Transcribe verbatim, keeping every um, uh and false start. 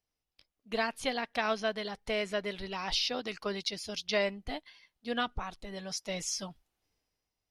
Grazie alla causa dell'attesa del rilascio del codice sorgente di una parte dello stesso.